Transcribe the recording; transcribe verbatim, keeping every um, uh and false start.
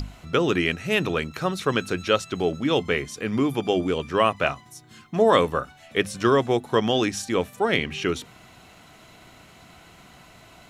Ability and handling comes from its adjustable wheelbase and movable wheel dropouts. Moreover, its durable chromoly steel frame shows